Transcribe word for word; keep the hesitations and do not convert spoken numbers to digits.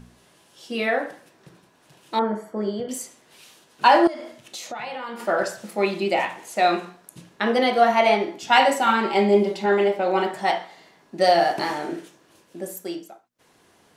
here on the sleeves. I would try it on first before you do that. So I'm gonna go ahead and try this on and then determine if I want to cut the um, the sleeves off.